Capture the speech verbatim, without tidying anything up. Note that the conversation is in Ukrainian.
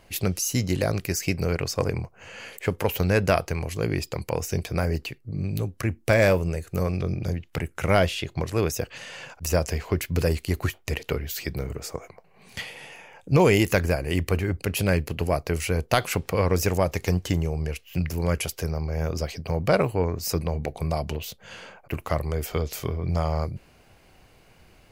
на всі ділянки Східного Єрусалиму, щоб просто не дати можливість там палестинцям навіть ну, при певних, ну, навіть при кращих можливостях взяти хоч бодай якусь територію Східного Єрусалиму. Ну і так далі. І починають будувати вже так, щоб розірвати континіум між двома частинами Західного берегу, з одного боку Наблус, Туль-Карми на